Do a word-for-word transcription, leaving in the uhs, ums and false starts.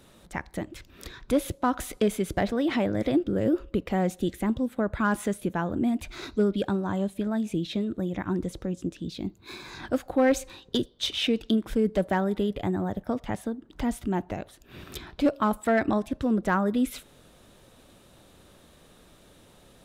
protectant. This box is especially highlighted in blue because the example for process development will be on lyophilization later on this presentation. Of course, it should include the validated analytical test, test methods to offer multiple modalities